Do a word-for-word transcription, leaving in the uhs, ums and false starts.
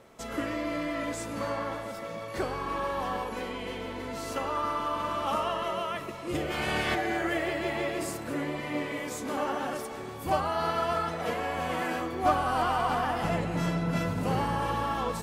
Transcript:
Christmas coming shine. Here is Christmas far and wide.